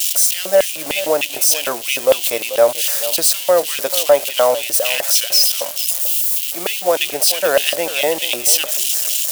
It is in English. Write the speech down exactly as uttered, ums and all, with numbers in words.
Down there, you may want to consider relocating them to somewhere where the clank now is accessed them. You may want to consider adding in a safety